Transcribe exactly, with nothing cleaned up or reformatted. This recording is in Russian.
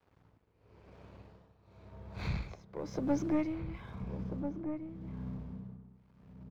Способы сгорели, способы сгорели.